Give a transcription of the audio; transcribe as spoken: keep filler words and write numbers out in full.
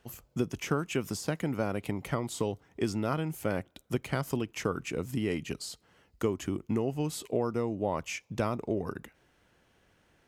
that the Church of the Second Vatican Council is not in fact the Catholic Church of the ages. Go to novus ordo watch dot org.